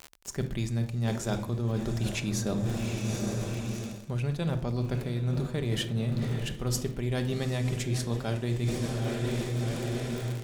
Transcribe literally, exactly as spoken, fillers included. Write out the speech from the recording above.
príznaky nejak zakodovať do tých čísel. Možno ťa napadlo také jednoduché riešenie, že proste priradíme nejaké číslo každej tej